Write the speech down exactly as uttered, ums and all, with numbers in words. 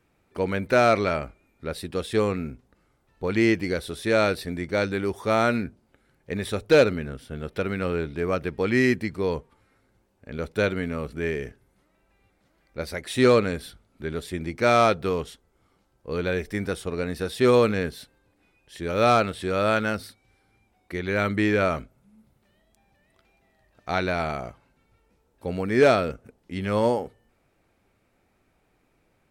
comentar la, la situación política, social, sindical de Luján en esos términos, en los términos del debate político, en los términos de las acciones de los sindicatos o de las distintas organizaciones, ciudadanos, ciudadanas, que le dan vida a la comunidad y no